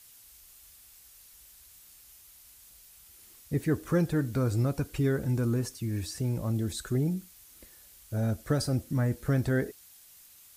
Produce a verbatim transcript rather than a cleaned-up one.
If your printer does not appear in the list you're seeing on your screen, uh, press on My Printer